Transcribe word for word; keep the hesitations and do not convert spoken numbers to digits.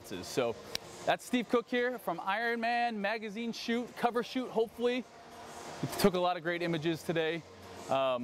So that's Steve Cook here from Ironman magazine shoot, cover shoot, hopefully. We took a lot of great images today. Um,